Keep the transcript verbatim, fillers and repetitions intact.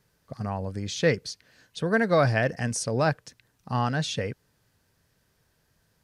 on all of these shapes. So we're going to go ahead and select on a shape.